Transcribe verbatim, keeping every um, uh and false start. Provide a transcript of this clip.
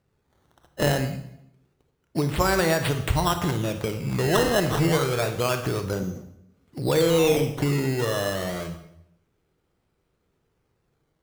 And we finally had some talking that the, the land tour that I got to have been way too, uh,